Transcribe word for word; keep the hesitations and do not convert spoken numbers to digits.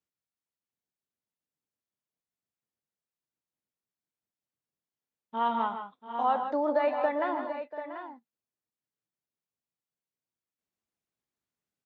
हाँ हाँ, और टूर गाइड करना है।